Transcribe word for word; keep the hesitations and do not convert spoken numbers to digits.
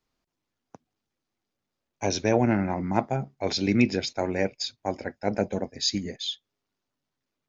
Es veuen en el mapa els límits establerts pel Tractat de Tordesillas.